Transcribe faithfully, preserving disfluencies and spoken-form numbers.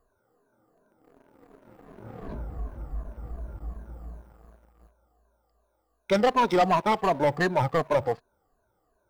केंद्रात जिला महाकाळ पड़ा ब्लॉक रे महाकाळ पड़ा